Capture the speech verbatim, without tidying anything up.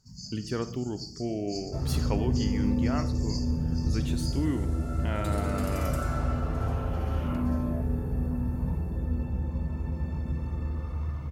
литературу по психологии юнгианскую зачастую э,